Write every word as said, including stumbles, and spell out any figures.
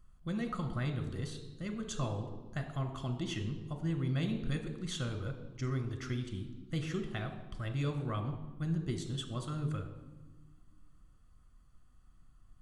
When they complained of this, they were told that on condition of their remaining perfectly sober during the treaty, they should have plenty of rum when the business was over.